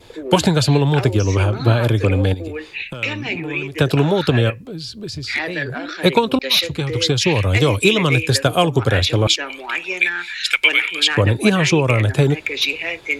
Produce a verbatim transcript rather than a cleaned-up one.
Postin kanssa mulla on muutenkin ollut vähän, vähän erikoinen meininki. Mulla on nimittäin tullut muutamia, siis ei, eikö on tullut maksukehotuksia suoraan? Joo, ilman että sitä alkuperäistä laskua, sitä paperilaskua, niin ihan suoraan, että hei nyt